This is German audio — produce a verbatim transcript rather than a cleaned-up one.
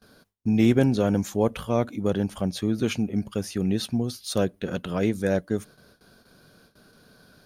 Neben seinem Vortrag über den französischen Impressionismus zeigte er drei Werke.